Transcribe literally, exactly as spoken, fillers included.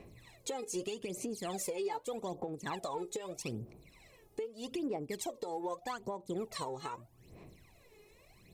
將自己嘅思想寫入中國共產黨章程，並以驚人嘅速度獲得各種頭銜。